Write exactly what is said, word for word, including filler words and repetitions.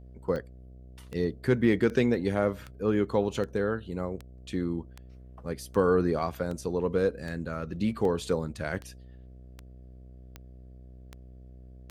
quick. It could be a good thing that you have Ilya Kovalchuk there, you know, to like spur the offense a little bit, and uh, the D-core is still intact.